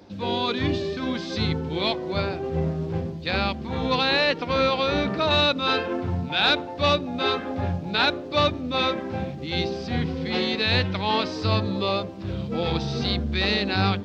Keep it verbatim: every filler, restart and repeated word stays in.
Font du souci, pourquoi? Car pour être heureux comme ma pomme, ma pomme, il suffit d'être en somme aussi peinard